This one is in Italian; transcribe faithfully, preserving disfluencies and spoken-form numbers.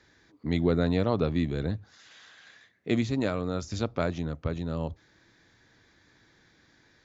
mi guadagnerò da vivere? E vi segnalo nella stessa pagina, pagina otto,